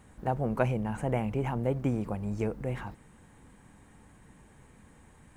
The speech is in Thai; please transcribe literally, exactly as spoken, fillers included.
แล้วผมก็เห็นนักแสดงที่ทำได้ดีกว่านี้เยอะด้วยครับ